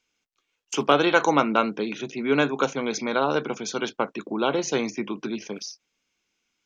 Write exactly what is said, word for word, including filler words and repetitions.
Su padre era comandante y recibió una educación esmerada de profesores particulares e institutrices.